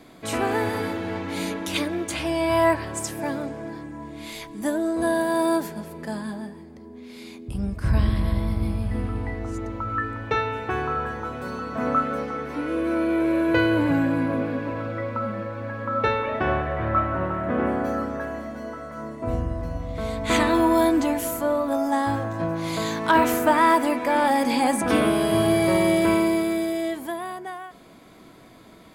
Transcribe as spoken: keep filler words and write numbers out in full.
Try can tear us from the love of God in Christ. Mm. How wonderful the love our Father God has given.